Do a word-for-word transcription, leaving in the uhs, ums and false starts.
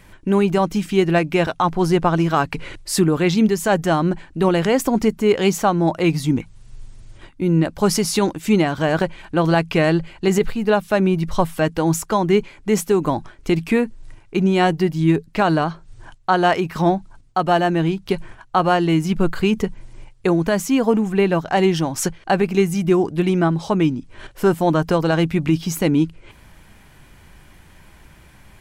non identifiés de la guerre imposée par l'Irak sous le régime de Saddam, dont les restes ont été récemment exhumés. Une procession funéraire lors de laquelle les épris de la famille du prophète ont scandé des slogans tels que « Il n'y a de Dieu qu'Allah »,« Allah est grand »,« Abat l'Amérique »,« Abat les hypocrites » et ont ainsi renouvelé leur allégeance avec les idéaux de l'imam Khomeini, feu fondateur de la République islamique,